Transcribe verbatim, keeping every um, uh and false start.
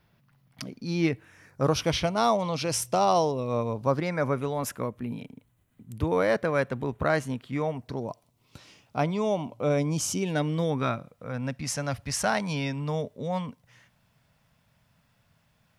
И Рош ха-Шана, он уже стал во время вавилонского пленения. До этого это был праздник Йом-Труа. О нем не сильно много написано в Писании, но он